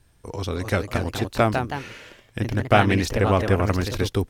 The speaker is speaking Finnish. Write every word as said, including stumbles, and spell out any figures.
osasi käyttää, mutta sitten tämä entinen pääministeri, valtiovarainministeri Stubb